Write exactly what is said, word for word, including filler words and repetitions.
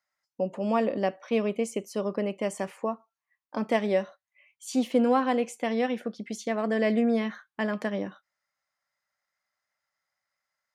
Bon, pour moi, le, la priorité, c'est de se reconnecter à sa foi intérieure. S'il fait noir à l'extérieur, il faut qu'il puisse y avoir de la lumière à l'intérieur.